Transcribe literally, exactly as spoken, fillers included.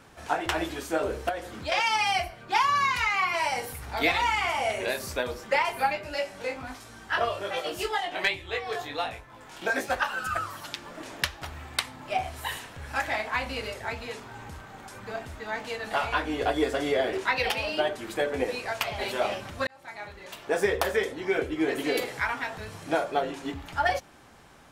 I need, I need you to sell it. Thank you. Yes! Yes! Okay. Yes! That's, that was... That's... Do I get to lick, lick one? I mean, no, no, no, if you want to... I mean, lick what you like. No, it's not. Yes. Okay, I did it. I get... Do I, do I get an A? I, I get, I guess, I get an A. I get a B? Thank you for stepping in. B? Okay, thank you. What else I gotta do? That's it, that's it. You good, you good, you good. I don't have to... No, no, you... you.